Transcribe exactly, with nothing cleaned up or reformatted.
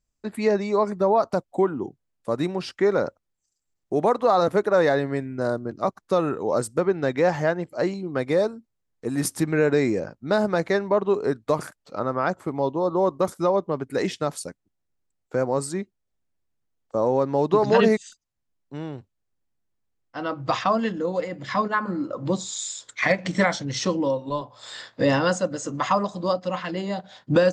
فيها دي واخده وقتك كله، فدي مشكله. وبرضو على فكره يعني من من اكتر واسباب النجاح يعني في اي مجال الاستمراريه مهما كان. برضو الضغط، انا معاك في الموضوع اللي هو الضغط دوت ما بتلاقيش نفسك، فاهم قصدي؟ فهو الموضوع انت مرهق. عارف، امم. انا بحاول اللي هو ايه، بحاول اعمل بص حاجات كتير عشان الشغل والله. يعني مثلا بس بحاول اخد وقت راحه ليا بس.